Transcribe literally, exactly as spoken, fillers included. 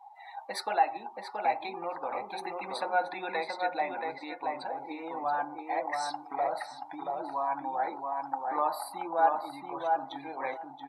यसको लागि यसको लागि नोट गरौ जस्तै तिमीसँग दुईवटा स्ट्रेट लाइनहरु दिएको हुन्छ a one x plus b one y plus c one is equal to zero